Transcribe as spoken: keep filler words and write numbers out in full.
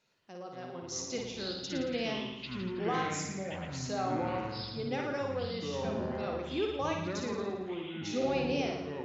I love that one. Stitcher, TuneIn, lots more. So uh, you never know where this show will go. If you'd like to join in